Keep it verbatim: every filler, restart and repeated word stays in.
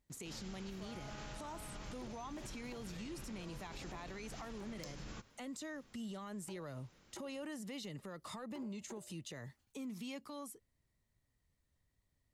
Station when you need it. Plus, the raw materials used to manufacture batteries are limited. Enter Beyond Zero, Toyota's vision for a carbon-neutral future. In vehicles